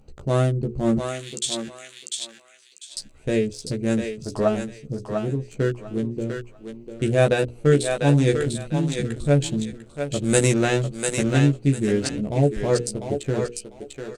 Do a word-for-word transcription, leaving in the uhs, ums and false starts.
climbed upon face against the glass of the little church window. He had at first only a confused impression of many lamps and many figures in all parts of the church.